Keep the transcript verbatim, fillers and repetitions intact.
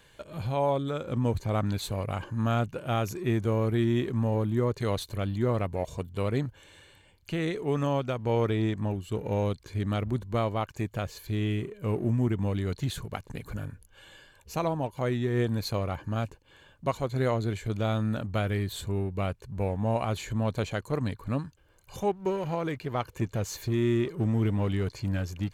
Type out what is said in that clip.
حال محترم نثار احمد از اداره مالیات استرالیا را با خود داریم که اونا درباره موضوعات مربوط به وقت تصفیه امور مالیاتی صحبت میکنن. سلام آقای نثار احمد، به خاطر حاضر شدن برای صحبت با ما از شما تشکر میکنم. خب حالی که وقت تصفیه امور مالیاتی نزدیک